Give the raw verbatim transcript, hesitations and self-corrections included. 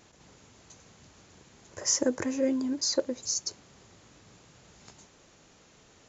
по соображениям совести.